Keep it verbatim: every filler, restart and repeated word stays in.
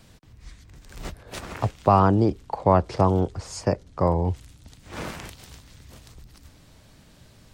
A pa nih khua tlang a seh ko.